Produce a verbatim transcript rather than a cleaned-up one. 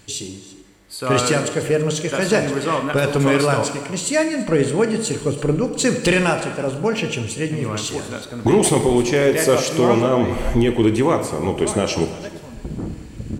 христианско-фермерских хозяйств. Поэтому ирландский крестьянин производит сельхозпродукции в тринадцать раз больше, чем средний россиян. Грустно получается, что нам некуда деваться, ну то есть нашему